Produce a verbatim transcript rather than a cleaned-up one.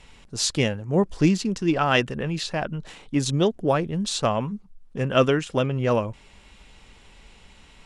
The skin, more pleasing to the eye than any satin, is milk white in some, in others lemon yellow.